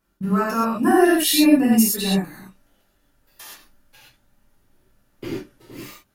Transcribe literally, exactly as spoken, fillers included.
Była to nader przyjemna niespodzianka.